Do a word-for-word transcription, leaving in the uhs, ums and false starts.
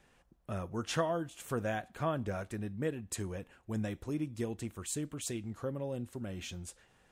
uh, were charged for that conduct and admitted to it when they pleaded guilty for superseding criminal informations